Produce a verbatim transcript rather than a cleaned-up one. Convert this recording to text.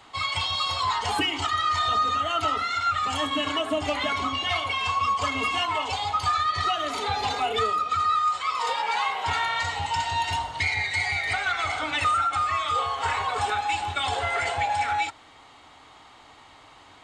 Y así nos preparamos para este hermoso contrapunteo, demostrando cuál es nuestro barrio.